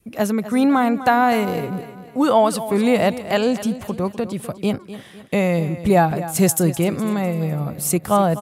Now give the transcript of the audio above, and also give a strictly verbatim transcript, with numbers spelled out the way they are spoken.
Altså med Green Mind, der øh, udover selvfølgelig, at alle de produkter, de får ind, øh, bliver testet igennem øh, og sikret, at